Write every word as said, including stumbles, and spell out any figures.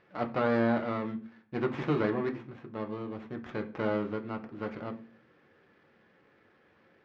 A to je, um, mně to přišlo zajímavé, když jsme se bavili vlastně před uh, nad zač-